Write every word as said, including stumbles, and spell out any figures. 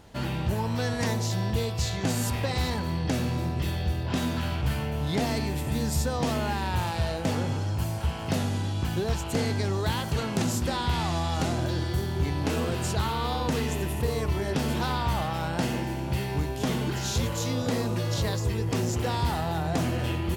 Woman and she makes you spend. Yeah, you feel so alive. Let's take it right from the start. You know it's always the favorite part. We keep it, shoot you in the chest with the stars.